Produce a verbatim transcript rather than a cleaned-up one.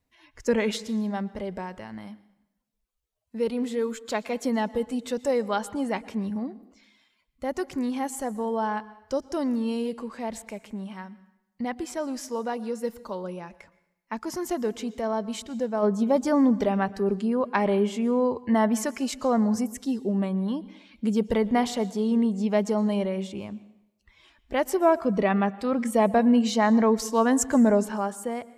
ktoré ešte nemám prebádané. Verím, že už čakáte napätí, čo to je vlastne za knihu. Táto kniha sa volá Toto nie je kuchárska kniha. Napísal ju Slovák Jozef Kolejak. Ako som sa dočítala, vyštudoval divadelnú dramaturgiu a réžiu na Vysokej škole muzických umení, kde prednáša dejiny divadelnej réžie. Pracoval ako dramaturg zábavných žánrov v Slovenskom rozhlase